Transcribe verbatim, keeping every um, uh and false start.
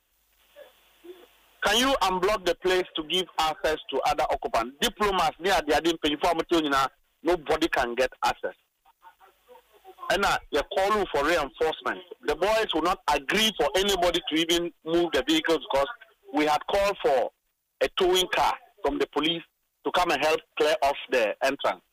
Can you unblock the place to give access to other occupants? Diplomats near the Adim Penifamatonia, nobody can get access. And uh, you call for reinforcement. The boys will not agree for anybody to even move the vehicles because we had called for a towing car from the police to come and help clear off the entrance.